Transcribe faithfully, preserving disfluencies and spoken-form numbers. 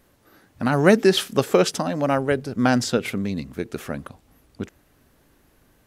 And I read this the first time when I read Man's Search for Meaning, Viktor Frankl.